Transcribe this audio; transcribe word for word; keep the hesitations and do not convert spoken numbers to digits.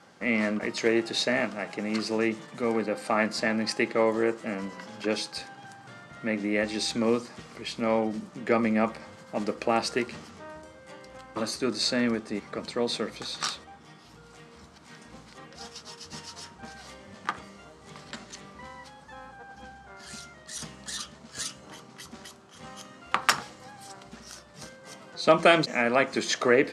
and it's ready to sand. I can easily go with a fine sanding stick over it and just make the edges smooth. There's no gumming up of the plastic. Let's do the same with the control surfaces. Sometimes I like to scrape